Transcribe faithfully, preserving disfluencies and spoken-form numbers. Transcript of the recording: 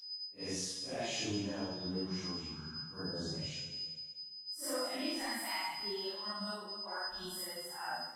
especially that literally organization. So it makes sense that the remote work pieces of